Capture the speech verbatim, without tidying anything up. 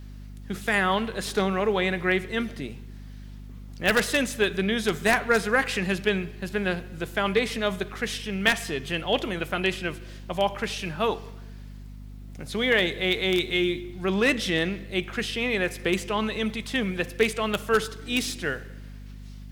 who found a stone rolled away and a grave empty. And ever since, the, the news of that resurrection has been, has been the, the foundation of the Christian message and ultimately the foundation of, of all Christian hope. And so we are a, a, a, a religion, a Christianity that's based on the empty tomb, that's based on the first Easter.